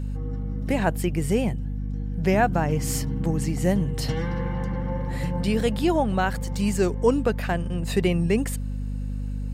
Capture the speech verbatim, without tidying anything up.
Wer hat sie gesehen? Wer weiß, wo sie sind? Die Regierung macht diese Unbekannten für den links